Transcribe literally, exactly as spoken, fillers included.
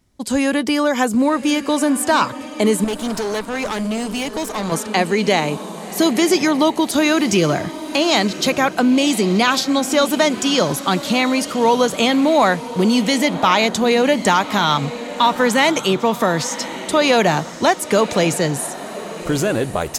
Toyota dealer has more vehicles in stock and is making delivery on new vehicles almost every day. So visit your local Toyota dealer and check out amazing national sales event deals on Camrys, Corollas, and more when you visit buy a toyota dot com. Offers end April first. Toyota, let's go places. Presented by